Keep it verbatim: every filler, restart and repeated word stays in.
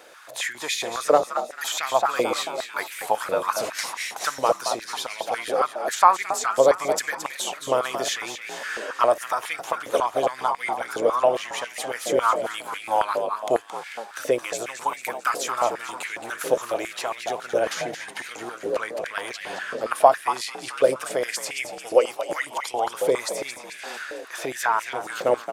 Tradition was that Salah plays like fucking hell. It's a mad decision for Salah plays. I found even Salah, I think it's a bit much money the same. And I, I think probably Klopp is on that wavelength as well. And obviously you said it's worth two and a half million quid and all that. But the thing is, there's no point in getting that two and a half million quid and then fucking the league challenge up in the next few years because we haven't played the players. And the fact is, he's played the first team, what you what you call the first team, three times in a week now.